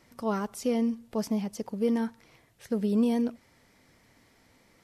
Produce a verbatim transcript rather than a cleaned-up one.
Kroatien, Bosnien-Herzegowina, Slowenien.